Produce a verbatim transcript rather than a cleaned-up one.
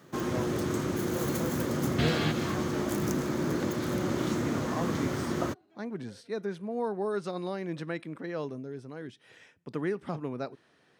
Languages. Yeah, there's more words online in Jamaican Creole than there is in Irish. But the real problem with that